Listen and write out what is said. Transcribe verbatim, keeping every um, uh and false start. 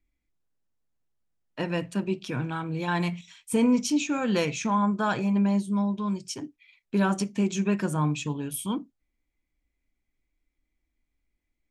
Evet, tabii ki önemli. Yani senin için şöyle, şu anda yeni mezun olduğun için birazcık tecrübe kazanmış oluyorsun.